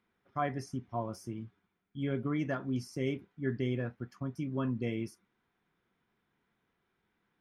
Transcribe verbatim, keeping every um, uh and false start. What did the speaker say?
privacy policy, you agree that we save your data for twenty-one days